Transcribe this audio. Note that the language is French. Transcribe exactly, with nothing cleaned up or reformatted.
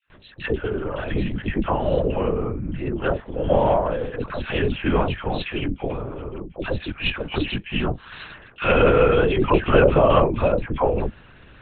C'était euh, exécuté par an, euh, et bref, pour moi, être conseiller là-dessus, un tueur en série pour, euh, pour passer sous les chapeaux, si je puis dire. Euh, et quand tu l'enlèves, bah, bah, tu pars.